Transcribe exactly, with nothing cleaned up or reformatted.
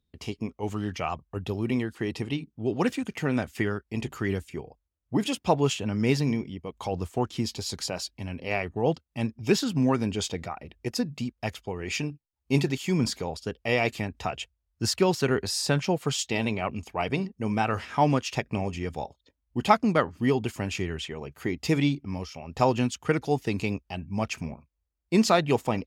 taking over your job or diluting your creativity? Well, what if you could turn that fear into creative fuel? We've just published an amazing new ebook called The Four Keys to Success in an A I World. And this is more than just a guide. It's a deep exploration into the human skills that A I can't touch, the skills that are essential for standing out and thriving, no matter how much technology evolved. We're talking about real differentiators here, like creativity, emotional intelligence, critical thinking, and much more. Inside, you'll find